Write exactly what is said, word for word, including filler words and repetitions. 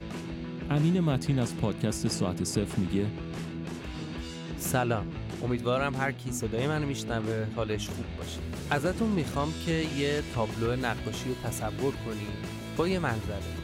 امین متین از پادکست ساعت صفر میگه سلام، امیدوارم هر کی صدای منو میشنوه حالش خوب باشه. ازتون میخوام که یه تابلو نقاشی رو تصور کنید با یه منظره.